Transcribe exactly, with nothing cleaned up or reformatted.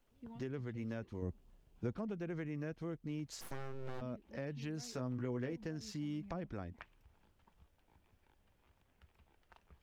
delivery network. The content delivery network needs some uh, edges, some low latency pipeline.